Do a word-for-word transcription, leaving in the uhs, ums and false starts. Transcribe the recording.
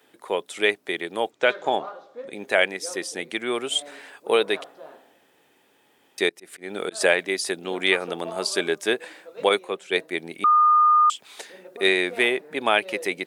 kod rehberi nokta com internet sitesine giriyoruz. Oradaki inisiyatifinin özelliği ise Nuriye Hanım'ın hazırladığı boykot rehberini e, ve bir markete git.